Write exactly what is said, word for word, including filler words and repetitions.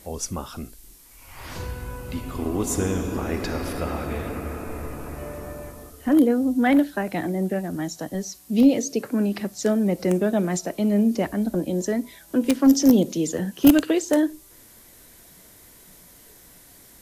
ausmachen. Die große Weiterfrage. Hallo, meine Frage an den Bürgermeister ist, wie ist die Kommunikation mit den BürgermeisterInnen der anderen Inseln und wie funktioniert diese? Liebe Grüße!